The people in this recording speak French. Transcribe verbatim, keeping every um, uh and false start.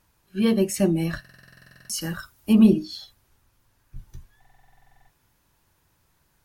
vit avec sa mère, sœur Emily.